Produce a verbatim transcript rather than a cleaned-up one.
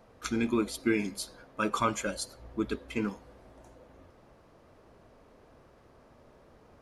clinical experience, by contrast with the Pinot.